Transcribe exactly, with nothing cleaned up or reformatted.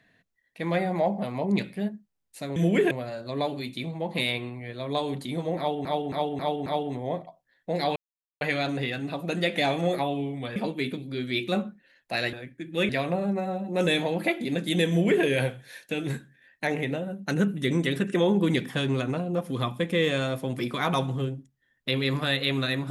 Cái mấy món mà món Nhật á, sao muối mà lâu lâu thì chuyển qua món Hàn, rồi lâu lâu chuyển qua món Âu Âu Âu Âu Âu mà món, món Âu theo anh thì anh không đánh giá cao món Âu mà khẩu vị của người Việt lắm. Tại là với cho nó nó nó nêm không có khác gì, nó chỉ nêm muối thôi à. Cho nên ăn thì nó, anh thích vẫn vẫn thích cái món của Nhật hơn, là nó nó phù hợp với cái ờ, phong vị của Á Đông hơn. Em em em là em